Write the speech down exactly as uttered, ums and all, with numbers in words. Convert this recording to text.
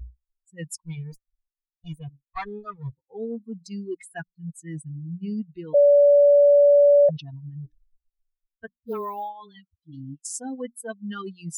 said Squares. He's a bundle of overdue acceptances and nude bills, gentlemen. But they're all empty, so it's of no use